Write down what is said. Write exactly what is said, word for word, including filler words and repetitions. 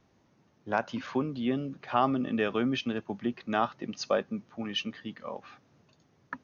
Latifundien kamen in der Römischen Republik nach dem Zweiten Punischen Krieg auf.